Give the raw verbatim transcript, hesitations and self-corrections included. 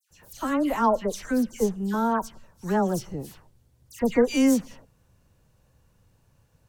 find out that truth is not relative, that there is